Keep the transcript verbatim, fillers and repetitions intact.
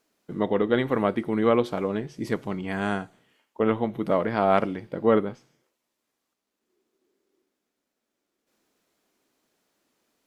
Me acuerdo que en informática uno iba a los salones y se ponía con los computadores a darle, ¿te acuerdas?